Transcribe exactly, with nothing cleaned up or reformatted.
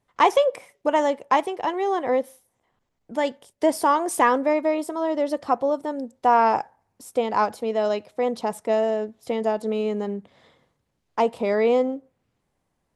I think what I like, I think Unreal on Earth, like the songs sound very, very similar. There's a couple of them that stand out to me though. Like Francesca stands out to me, and then Icarian.